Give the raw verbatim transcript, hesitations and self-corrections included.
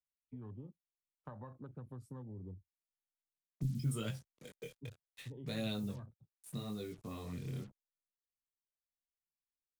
yiyordu. Tabakla kafasına vurdum. Güzel. Beğendim. Sana da bir puan veriyorum.